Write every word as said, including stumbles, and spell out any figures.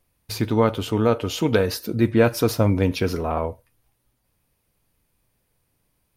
È situato sul lato sud-est di piazza San Venceslao.